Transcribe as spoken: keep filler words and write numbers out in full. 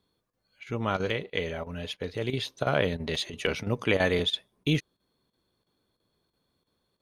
Su madre era una especialista en desechos nucleares y